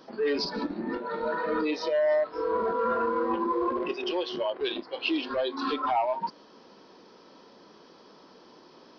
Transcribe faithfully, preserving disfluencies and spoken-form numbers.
is is um, is a joystrike. Really, it's got huge brakes, big power.